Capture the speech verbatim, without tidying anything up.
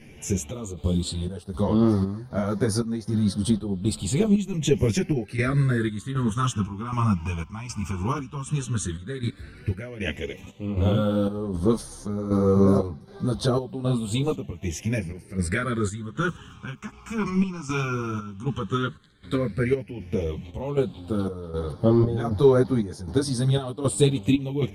сестра за Париж или нещо такова. Mm-hmm. А, те са наистина изключително близки. Сега виждам, че парчето Океан е регистрирано в нашата програма на деветнайсети февруари, т.е. ние сме се видели тогава някъде. Mm-hmm. А, в а, yeah. началото на зимата практически, не, в разгара на зимата. Как мина за групата този период от пролет, ами... лято, ето и есента си заминава, т.е. цели три много